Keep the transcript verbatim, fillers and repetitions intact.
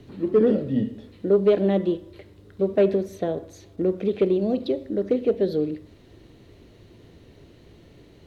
Lo Bernardit. Lo Bernadic. Lo Pai dos Saltos. Lo Clica Limutia. Lo Clica Pazolho.